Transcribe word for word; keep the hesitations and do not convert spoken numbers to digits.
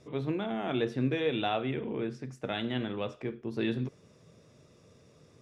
Pues una lesión de labio es extraña en el básquet. O sea, yo siento